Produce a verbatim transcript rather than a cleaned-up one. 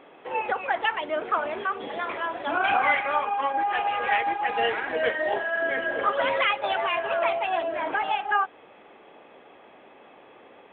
Đúng rồi, các bạn đường hồi đến lông lông lông lông. Con biết xài tiền này, biết xài tiền. Không biết xài tiền mà biết xài tiền này, có nghe con.